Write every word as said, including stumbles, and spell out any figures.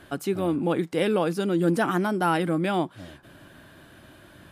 지금 네. 뭐 일 대 일로 해서는 연장 안 한다 이러면 네.